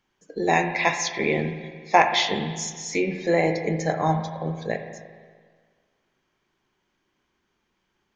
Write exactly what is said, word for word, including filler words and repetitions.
Lancastrian factions soon fled into armed conflict.